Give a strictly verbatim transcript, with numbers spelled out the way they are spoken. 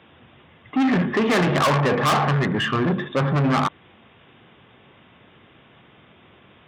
Dies ist sicherlich auch der Tatsache geschuldet, dass man nur